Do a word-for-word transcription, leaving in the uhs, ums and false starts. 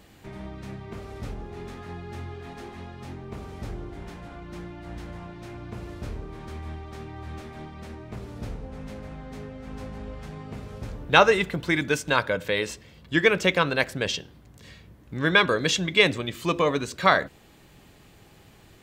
Now that you've completed this knockout phase, you're going to take on the next mission. Remember, a mission begins when you flip over this card.